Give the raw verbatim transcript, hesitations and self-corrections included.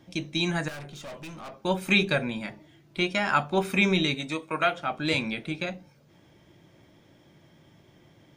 कि तीन हजार की शॉपिंग आपको फ्री करनी है, ठीक है, आपको फ्री मिलेगी जो प्रोडक्ट आप लेंगे, ठीक है।